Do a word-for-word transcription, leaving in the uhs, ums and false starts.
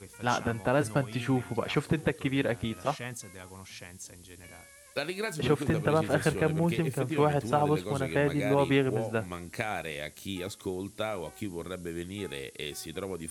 لا ده انت لازم تشوفه بقى. شفت انت الكبير اكيد صح؟ شفت انت بقى في اخر كام موسم كان في واحد صاحبه اسمه نفادي اللي هو بيغمز ده. mancare a chi ascolta o a chi vorrebbe venire e si trova di